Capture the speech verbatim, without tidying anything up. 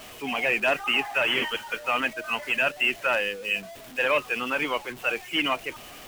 tu magari da artista, io personalmente sono qui da artista e, e delle volte non arrivo a pensare fino a che